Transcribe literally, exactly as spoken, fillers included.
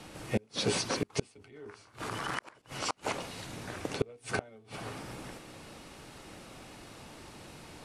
and it just it disappears. So that's kind of